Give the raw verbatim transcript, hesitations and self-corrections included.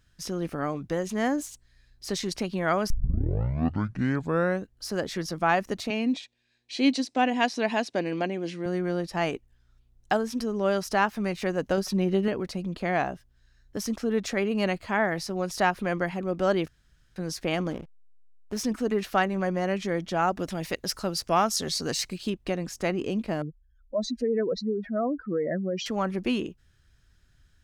facility for her own business. So she was taking her own so that she would survive the change. She just bought a house with her husband and money was really, really tight. I listened to the loyal staff and made sure that those who needed it were taken care of. This included trading in a car so one staff member had mobility from his family. This included finding my manager a job with my fitness club sponsor so that she could keep getting steady income while she figured out what to do with her own career and where she wanted to be.